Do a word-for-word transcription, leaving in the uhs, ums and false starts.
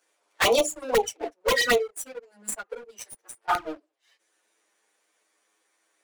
Они, в свою очередь, больше ориентированы на сотрудничество с страной.